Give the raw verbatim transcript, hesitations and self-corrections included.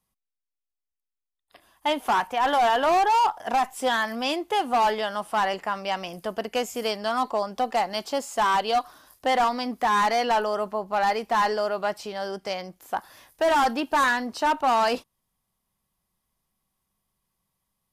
E infatti, allora loro razionalmente vogliono fare il cambiamento perché si rendono conto che è necessario per aumentare la loro popolarità e il loro bacino d'utenza, però di pancia poi